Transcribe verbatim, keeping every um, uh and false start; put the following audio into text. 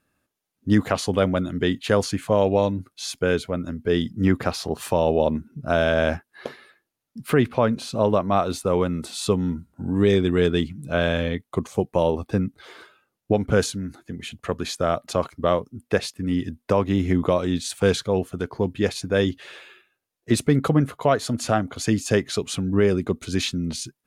Newcastle then went and beat Chelsea four one. Spurs went and beat Newcastle four one. Uh, three points, all that matters, though, and some really, really uh, good football. I think one person I think we should probably start talking about, Destiny Udogie, who got his first goal for the club yesterday. It's been coming for quite some time because he takes up some really good positions